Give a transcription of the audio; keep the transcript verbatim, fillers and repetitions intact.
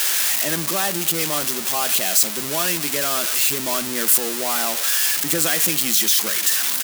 And I'm glad he came onto the podcast. I've been wanting to get on him on here for a while because I think he's just great.